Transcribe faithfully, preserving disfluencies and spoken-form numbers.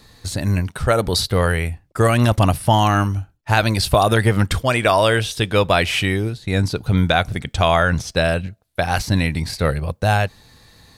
It's an incredible story. Growing up on a farm, having his father give him twenty dollars to go buy shoes. He ends up coming back with a guitar instead. Fascinating story about that.